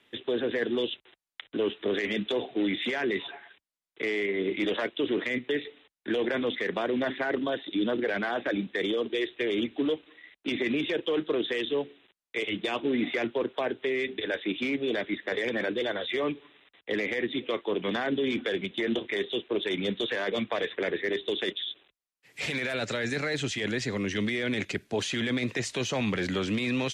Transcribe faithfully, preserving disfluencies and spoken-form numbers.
después hacer los, los procedimientos judiciales eh, y los actos urgentes, logran observar unas armas y unas granadas al interior de este vehículo y se inicia todo el proceso eh, ya judicial por parte de la SIGIN y de la Fiscalía General de la Nación, el Ejército acordonando y permitiendo que estos procedimientos se hagan para esclarecer estos hechos. General, a través de redes sociales se conoció un video en el que posiblemente estos hombres, los mismos